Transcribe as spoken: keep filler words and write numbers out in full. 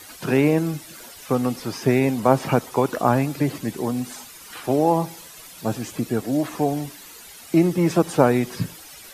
drehen, sondern zu sehen, was hat Gott eigentlich mit uns vor, was ist die Berufung in dieser Zeit,